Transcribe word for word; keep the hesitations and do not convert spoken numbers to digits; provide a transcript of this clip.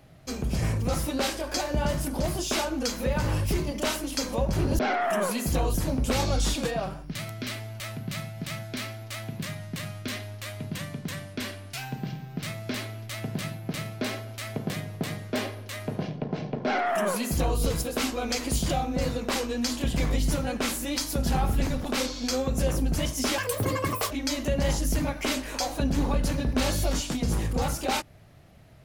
Was vielleicht auch keine allzu große Schande wäre. Viele das nicht mit Vocal ist. Du siehst aus und Drummern schwer. Du siehst aus, als wärst du bei Mc's Stamm Ehrenkunde, nicht durch Gewicht, sondern Gesichts- und Haarpflegeprodukten. Und selbst mit sechzig Jahren wie mir, denn Ash ist immer King, auch wenn du heute mit Messern spielst. Du hast gar